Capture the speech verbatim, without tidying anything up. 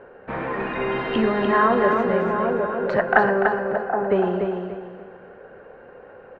You are now listening to O B.